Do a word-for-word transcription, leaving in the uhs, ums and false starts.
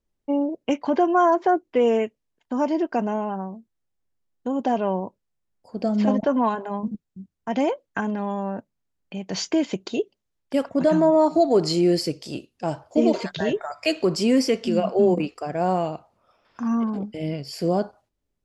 え、え子供は朝って座れるかな？どうだろう。それ子供。とも、あの、あれあの、えっと、指定席いや、子かな？供はほぼ自由席。あ、ほぼ自由席？じゃないか。結構自由席うんうん。が多いから、ああ、ね、座っ